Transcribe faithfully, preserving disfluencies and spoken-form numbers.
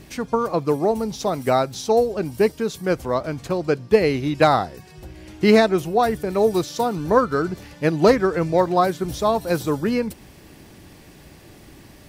worshiper of the Roman sun god Sol Invictus Mithra until the day he died. He had his wife and oldest son murdered and later immortalized himself as the reincarnation